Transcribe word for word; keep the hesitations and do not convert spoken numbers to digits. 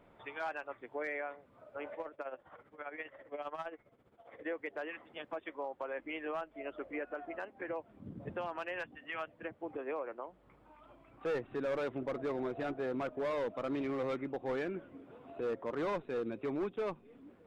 Se gana, no se juegan, no importa si juega bien, si juega mal. Creo que Talleres tenía espacio como para definirlo antes y no sufría hasta el final, pero de todas maneras se llevan tres puntos de oro, ¿no? Sí, sí, la verdad que fue un partido, como decía antes, mal jugado. Para mí ninguno de los dos equipos jugó bien. Se corrió, se metió mucho,